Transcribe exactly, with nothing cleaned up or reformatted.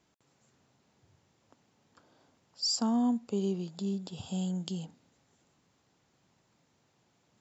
сам переведи деньги